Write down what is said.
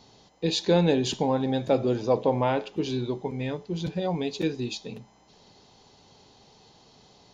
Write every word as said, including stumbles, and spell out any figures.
Scanners com alimentadores automáticos de documentos realmente existem.